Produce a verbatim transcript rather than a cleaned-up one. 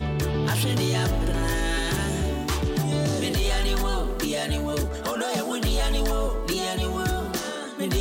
Asheni abra me di ani wo di ani wo odo ye wo di ani wo di ani wo